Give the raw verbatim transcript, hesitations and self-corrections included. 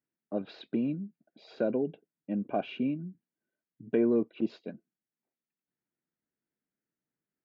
of Spain settled in Pashín, Balochistan.